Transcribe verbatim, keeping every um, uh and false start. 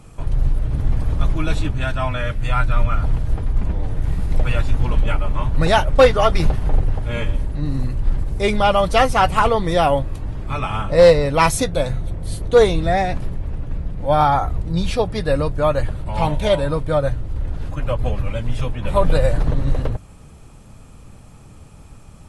အခုလက်ရှိဘုရားကျောင်းလဲဘုရားကျောင်းကဟိုဘုရားရှိခိုးလို့မရတော့နော်မရပိတ်သွားပြီအေးอืมအိမ်မှာတော့ကျန်းစာထားလို့မရအောင်ဟုတ်လားအေးလာစစ်တယ်တွေ့ရင်လဲဟိုမီးရှို့ပစ်တယ်လို့ပြောတယ်ထောင်ထဲတယ်လို့ပြောတယ်ခွတ်တော့ပုံလို့လဲမီးရှို့ပစ်တယ်ဟုတ်တယ်